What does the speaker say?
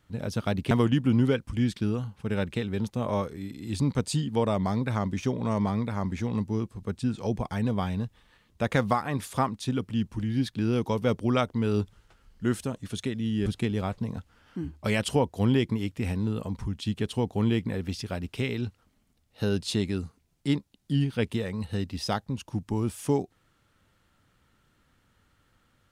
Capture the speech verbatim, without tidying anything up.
Altså radikal, han var jo lige blevet nyvalgt politisk leder for Det Radikale Venstre, og i sådan et parti, hvor der er mange, der har ambitioner, og mange, der har ambitioner både på partiets og på egne vegne, der kan vejen frem til at blive politisk leder jo godt være brolagt med løfter i forskellige, forskellige retninger. Mm. Og jeg tror grundlæggende ikke, det handlede om politik. Jeg tror grundlæggende, at hvis de radikale havde tjekket ind i regeringen, havde de sagtens kunne både få